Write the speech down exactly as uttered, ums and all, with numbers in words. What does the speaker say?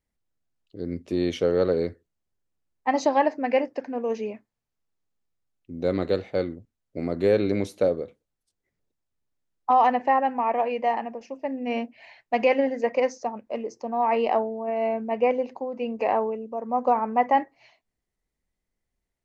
انتي شغالة ايه؟ انا شغاله في مجال التكنولوجيا. ده مجال حلو ومجال ليه مستقبل. اه، انا فعلا مع الرأي ده. انا بشوف ان مجال الذكاء الصع- الاصطناعي او آه، مجال الكودينج او البرمجة عامة